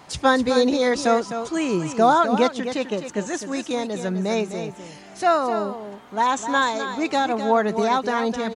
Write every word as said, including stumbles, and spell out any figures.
It's fun being here, so please go out and get your tickets, because this weekend is amazing. So, last night, we got awarded the Al Downing Tampa